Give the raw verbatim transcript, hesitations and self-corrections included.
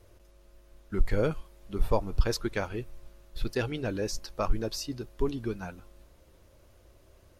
Le chœur, de forme presque carrée, se termine à l'est par une abside polygonale.